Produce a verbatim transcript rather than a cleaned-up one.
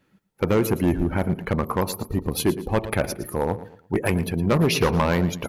For those of you who haven't come across the People Soup podcast before, we aim to nourish your mind to